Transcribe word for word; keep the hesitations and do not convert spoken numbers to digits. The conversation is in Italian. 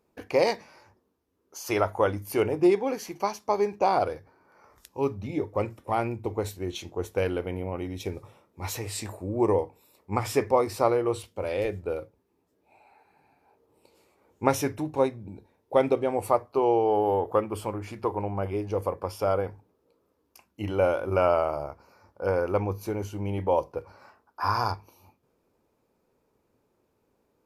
Perché se la coalizione è debole si fa spaventare. Oddio, quanto, quanto questi dei cinque Stelle venivano lì dicendo: ma sei sicuro? Ma se poi sale lo spread? Ma se tu poi, quando abbiamo fatto, quando sono riuscito con un magheggio a far passare il, la, eh, la mozione sui mini bot, ah,